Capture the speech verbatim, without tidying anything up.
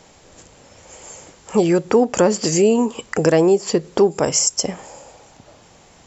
ютуб раздвинь границы тупости